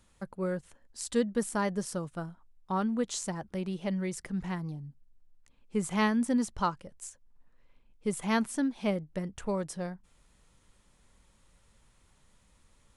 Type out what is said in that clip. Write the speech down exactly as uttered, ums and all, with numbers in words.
Warkworth stood beside the sofa on which sat Lady Henry's companion, his hands in his pockets, his handsome head bent towards her.